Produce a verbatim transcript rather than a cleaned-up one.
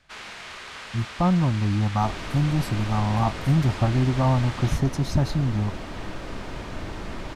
一般論で言えば、援助する側は援助される側の屈折した心理を